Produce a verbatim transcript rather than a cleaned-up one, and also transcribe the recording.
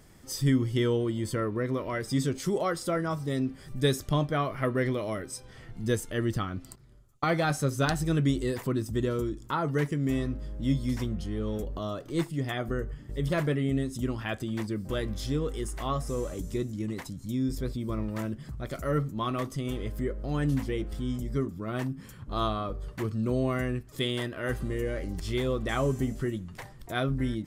to heal, use her regular arts, use her true arts starting off, then just pump out her regular arts just every time. Alright guys, so that's gonna be it for this video. I recommend you using Jill uh, if you have her. If you have better units, you don't have to use her, but Jill is also a good unit to use, especially if you want to run like an Earth mono team. If you're on J P, you could run uh, with Norn, Finn, Earth Mirror, and Jill. That would be pretty, that would be